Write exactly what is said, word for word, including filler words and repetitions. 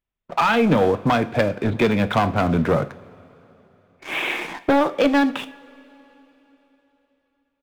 I know if my pet is getting a compounded drug. Well, in Ontario,